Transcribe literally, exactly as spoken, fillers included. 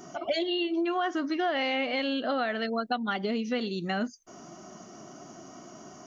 El Ñuazú Pico es el hogar de guacamayos y felinos.